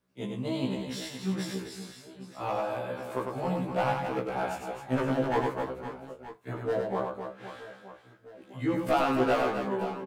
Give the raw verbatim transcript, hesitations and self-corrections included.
in name excuses uh, for going back to the past, and it won't work. It won't work. You found it out on your own.